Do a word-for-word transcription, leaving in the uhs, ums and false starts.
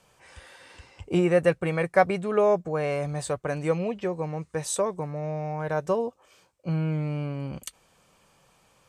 Y desde el primer capítulo, pues me sorprendió mucho cómo empezó, cómo era todo. Mm,